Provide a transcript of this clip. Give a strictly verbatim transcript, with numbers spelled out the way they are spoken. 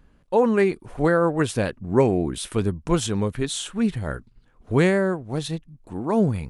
Only where was that rose for the bosom of his sweetheart? Where was it growing?